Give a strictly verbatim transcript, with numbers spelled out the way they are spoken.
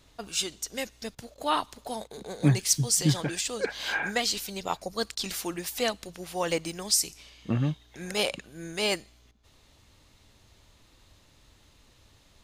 Je, mais, mais pourquoi, pourquoi on, on expose ce genre de choses? Mais j'ai fini par comprendre qu'il faut le faire pour pouvoir les dénoncer. Mhm. Mais, mais